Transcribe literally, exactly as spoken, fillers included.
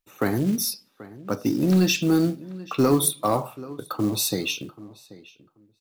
friends, but the Englishman closed off the conversation.